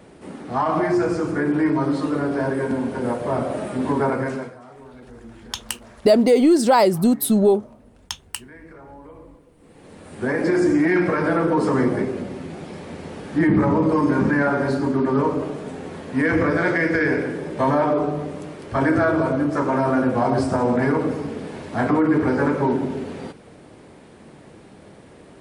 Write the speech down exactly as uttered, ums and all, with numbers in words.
Officers friendly మధుసూదనాచార్యగానే ఉంటారు తప్ప ఇంకొక రకంగా కాదు అనే విషయం. Them they use rice do tuwo. ఇదే క్రమంలో దయచేసి ఏ ప్రజల కోసమైతే ఈ ప్రభుత్వం నిర్ణయాలు తీసుకుంటున్నదో, ఏ ప్రజలకైతే ఫలాలు ఫలితాలు అందించబడాలని భావిస్తా ఉన్నాయో అటువంటి ప్రజలకు